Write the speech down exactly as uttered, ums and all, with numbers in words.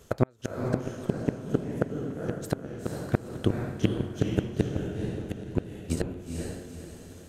Natomiast